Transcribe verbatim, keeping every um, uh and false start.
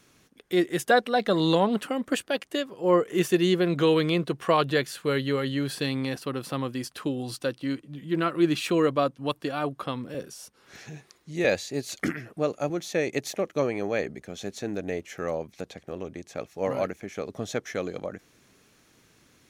is that like a long-term perspective, or is it even going into projects where you are using uh, sort of some of these tools that you you're not really sure about what the outcome is? Yes, it's well, I would say it's not going away because it's in the nature of the technology itself, or right. artificial, conceptually of artificial.